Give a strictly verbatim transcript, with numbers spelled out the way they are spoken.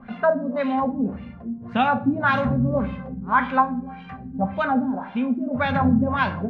पत्तरपुते महबूब सह तीन आरोपी मिळून आठ लाख छप्पन हजार तीनशे रुपयाचा मुद्देमाल